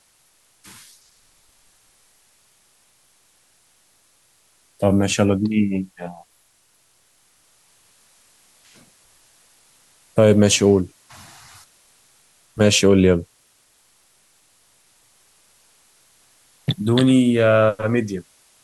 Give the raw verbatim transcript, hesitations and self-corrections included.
طب ماشي يلا اديني. طيب ماشي قول. ماشي قول لي يلا. ادوني ميديم.